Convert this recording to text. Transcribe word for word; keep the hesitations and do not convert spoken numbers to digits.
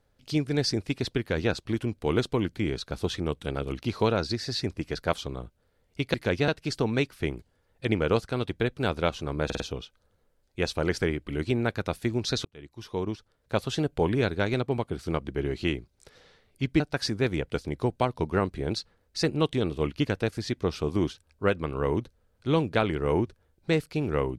Οι κίνδυνες συνθήκες πυρκαγιάς πλήττουν πολλές πολιτείες, καθώς η νοτιοανατολική χώρα ζει σε συνθήκες καύσωνα. Οι πυρκαγιάτικοι στο Make Thing ενημερώθηκαν ότι πρέπει να δράσουν αμέσως. Η ασφαλέστερη επιλογή είναι να καταφύγουν σε εσωτερικούς χώρους, καθώς είναι πολύ αργά για να απομακρυνθούν από την περιοχή. Η πύρα ταξιδεύει από το εθνικό πάρκο Grampians σε νοτιοανατολική κατεύθυνση προς οδούς Redmond Road, Long Gully Road, Maeve King Road.